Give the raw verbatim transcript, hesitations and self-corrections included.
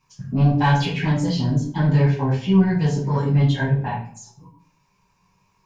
mean faster transitions and therefore fewer visible image artifacts.